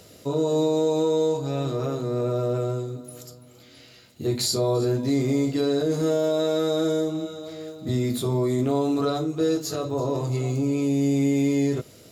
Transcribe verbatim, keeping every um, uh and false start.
هفت یک سال دیگه هم بی تو این عمرم به تباهی